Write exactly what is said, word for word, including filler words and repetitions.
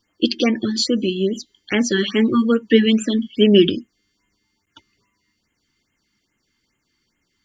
It can also be used as a hangover prevention remedy.